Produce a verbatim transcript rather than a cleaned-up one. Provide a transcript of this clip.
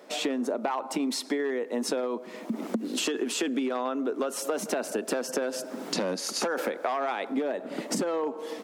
questions about team spirit, and so should, it should be on, but let's let's test it. Test, test. Test. Perfect. All right, good. So